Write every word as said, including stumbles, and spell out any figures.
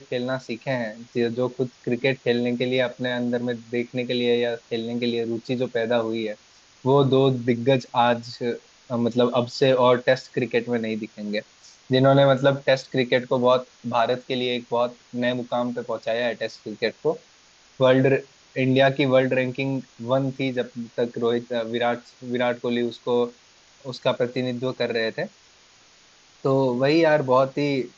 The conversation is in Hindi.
खेलना सीखे हैं, जो खुद क्रिकेट खेलने के लिए अपने अंदर में देखने के लिए या खेलने के लिए रुचि जो पैदा हुई है, वो दो दिग्गज आज मतलब अब से और टेस्ट क्रिकेट में नहीं दिखेंगे, जिन्होंने मतलब टेस्ट क्रिकेट को बहुत भारत के लिए एक बहुत नए मुकाम पे पहुंचाया है। टेस्ट क्रिकेट को वर्ल्ड इंडिया की वर्ल्ड रैंकिंग वन थी जब तक रोहित विराट विराट कोहली उसको उसका प्रतिनिधित्व कर रहे थे। तो वही यार बहुत ही